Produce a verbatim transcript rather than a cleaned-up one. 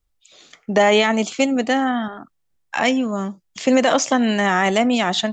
ده يعني الفيلم ده. ايوه، الفيلم ده اصلا عالمي عشان